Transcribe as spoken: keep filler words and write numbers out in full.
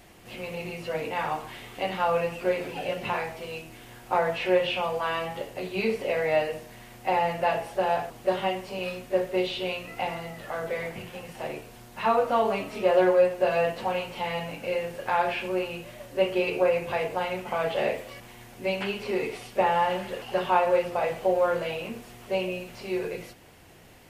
communities right now, and how it is greatly impacting our traditional land use areas, and that's the, the hunting, the fishing, and our berry picking sites. How it's all linked together with the twenty ten is actually the Gateway Pipeline project. They need to expand the highways by four lanes. They need to expand